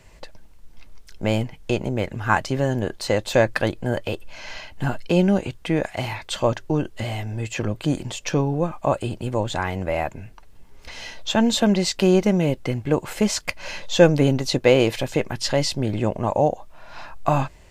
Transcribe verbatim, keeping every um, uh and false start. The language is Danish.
Men indimellem har de været nødt til at tørre grinet af, når endnu et dyr er trådt ud af mytologiens tåger og ind i vores egen verden. Sådan som det skete med den blå fisk, som vendte tilbage efter femogtres millioner år, og